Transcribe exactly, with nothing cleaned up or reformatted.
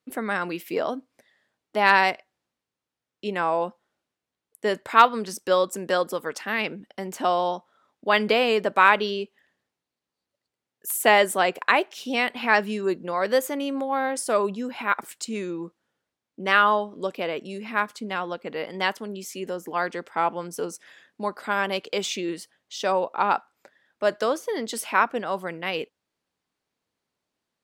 from how we feel, that, you know, the problem just builds and builds over time until one day the body says, like, I can't have you ignore this anymore, so you have to now look at it. You have to now look at it. And that's when you see those larger problems, those more chronic issues show up. But those didn't just happen overnight.